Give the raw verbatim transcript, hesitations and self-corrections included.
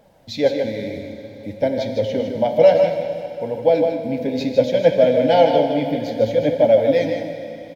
Decía que, que están en situación más frágil, por lo cual mis felicitaciones para Leonardo, mis felicitaciones para Belén,